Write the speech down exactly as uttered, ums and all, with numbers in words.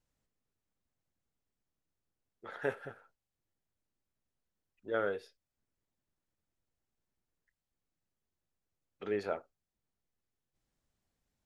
Ya ves, risa.